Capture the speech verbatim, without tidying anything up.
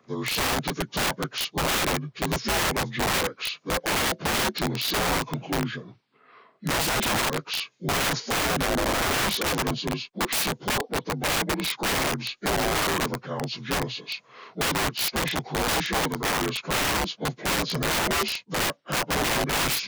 There are scientific topics related to the field of genetics that all point to a similar conclusion. Using genetics, we have found numerous evidences which support what the Bible describes in the narrative accounts of Genesis, whether it's special creation of the various kinds of plants and animals that happen to produce